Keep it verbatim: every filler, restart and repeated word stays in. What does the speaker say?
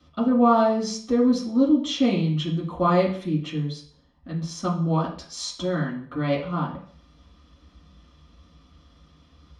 Otherwise, there was little change in the quiet features and somewhat stern gray eye.